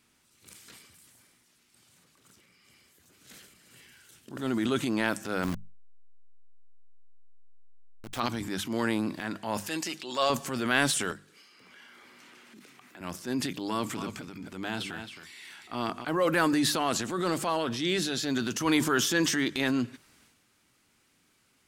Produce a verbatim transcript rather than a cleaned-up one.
We're going to be looking at the topic this morning, an authentic love for the Master. An authentic love for the, for the, the Master. Uh, I wrote down these thoughts. If we're going to follow Jesus into the twenty-first century in